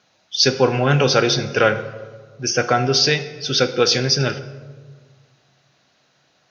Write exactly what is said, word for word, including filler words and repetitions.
Se formó en Rosario Central, destacándose sus actuaciones en el